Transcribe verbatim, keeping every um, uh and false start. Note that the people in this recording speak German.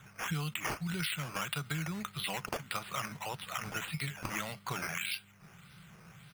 Für die schulische Weiterbildung sorgt das am Ortsansässige Lyon College.